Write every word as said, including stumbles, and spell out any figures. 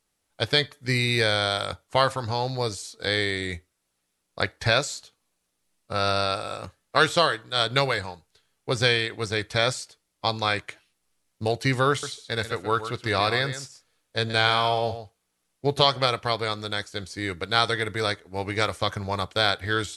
I think the uh, Far From Home was a like test. Uh, or sorry, uh, No Way Home was a was a test on like multiverse and if, and if it, it works, works with, with the, the audience. audience. And, and now we'll talk about it probably on the next M C U. But now they're going to be like, well, we got to fucking one up that. Here's